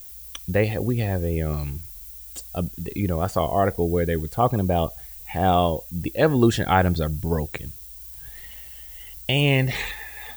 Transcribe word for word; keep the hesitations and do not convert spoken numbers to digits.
they ha- we have a um a, you know I saw an article where they were talking about how the evolution items are broken, and